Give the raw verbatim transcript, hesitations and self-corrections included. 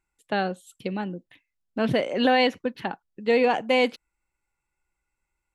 estás quemándote. No sé, lo he escuchado. Yo iba, de hecho,